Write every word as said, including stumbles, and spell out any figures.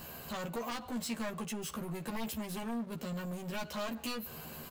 थार को आप कौन सी कार को चूज करोगे कमेंट्स में जरूर बताना। महिंद्रा थार के